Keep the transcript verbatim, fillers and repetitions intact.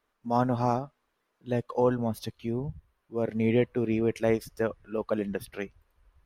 Manoha, like old Montesquieu, were needed to revitalize the local industry.